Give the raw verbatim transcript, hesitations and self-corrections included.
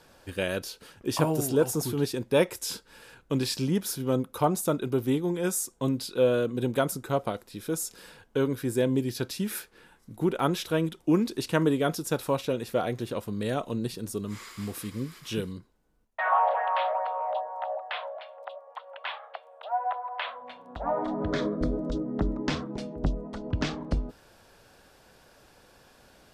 Gerät. Ich habe oh, das letztens für mich entdeckt und ich lieb's, wie man konstant in Bewegung ist und äh, mit dem ganzen Körper aktiv ist. Irgendwie sehr meditativ, gut anstrengend und ich kann mir die ganze Zeit vorstellen, ich wäre eigentlich auf dem Meer und nicht in so einem muffigen Gym.